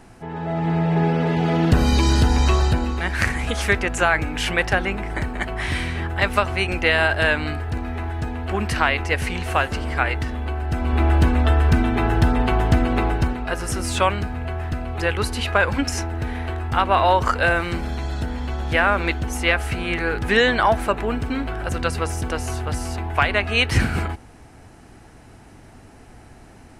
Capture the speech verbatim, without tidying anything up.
Ich würde jetzt sagen Schmetterling. Einfach wegen der ähm, Buntheit, der Vielfaltigkeit. Also es ist schon sehr lustig bei uns, aber auch ähm, ja, mit sehr viel Willen auch verbunden. Also das, was, das, was weitergeht.